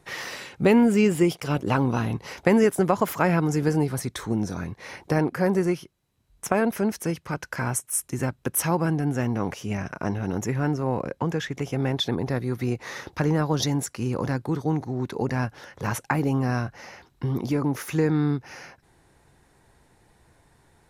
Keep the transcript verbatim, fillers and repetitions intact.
Wenn Sie sich gerade langweilen, wenn Sie jetzt eine Woche frei haben und Sie wissen nicht, was Sie tun sollen, dann können Sie sich zweiundfünfzig Podcasts dieser bezaubernden Sendung hier anhören. Und Sie hören so unterschiedliche Menschen im Interview wie Paulina Roginski oder Gudrun Gut oder Lars Eidinger, Jürgen Flimm,